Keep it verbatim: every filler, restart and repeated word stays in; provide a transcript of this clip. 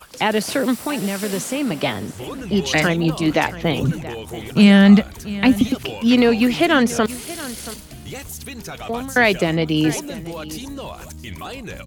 At a certain point, never the same again each time you do that thing. And I think, you know, you hit on some former identities.